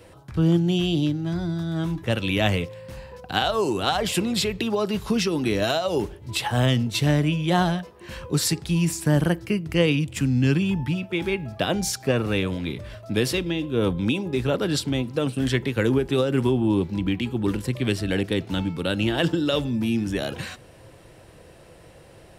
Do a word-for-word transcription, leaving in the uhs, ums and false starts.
अपने नाम कर लिया है। आओ, आज सुनील शेट्टी बहुत ही खुश होंगे। आओ, झंझरिया उसकी सरक गई चुनरी भी पे पे डांस कर रहे होंगे। वैसे मैं एक मीम देख रहा था जिसमें एकदम सुनील शेट्टी खड़े हुए थे और वो, वो अपनी बेटी को बोल रहे थे कि वैसे लड़का इतना भी बुरा नहीं है। आई लव मीम्स यार।